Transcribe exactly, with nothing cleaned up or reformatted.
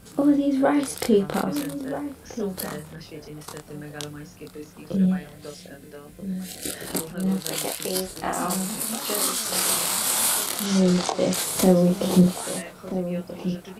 O, these rice papers. Są te na świecie niestety megalomańskie pyski, które mają dostęp do różnego rodzaju. Use this so we can. Chodzi mi o to, że rzeczywiście